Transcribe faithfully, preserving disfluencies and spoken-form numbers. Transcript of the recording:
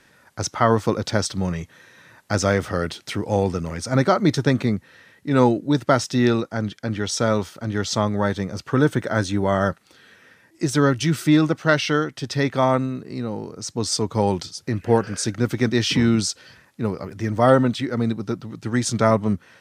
as powerful a testimony as I have heard through all the noise. And it got me to thinking, you know, with Bastille and, and yourself and your songwriting, as prolific as you are, is there a, do you feel the pressure to take on, you know, I suppose so-called important, significant issues, you know, the environment? You, I mean, with the, the recent album,